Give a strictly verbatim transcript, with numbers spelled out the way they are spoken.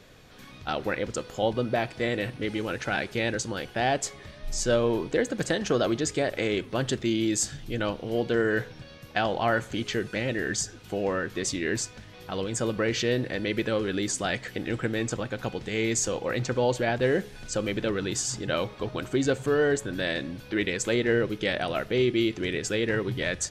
uh, weren't able to pull them back then, and maybe you want to try again or something like that. So there's the potential that we just get a bunch of these, you know, older L R featured banners for this year's Halloween celebration, and maybe they'll release like in increments of like a couple days, so or intervals rather. So maybe they'll release, you know, Goku and Frieza first, and then three days later we get L R Baby, three days later we get